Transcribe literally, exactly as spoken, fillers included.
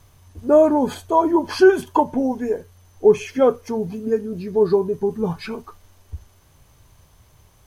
"Na rozstaju wszystko powie!" oświadczył w imieniu dziwożony Podlasiak.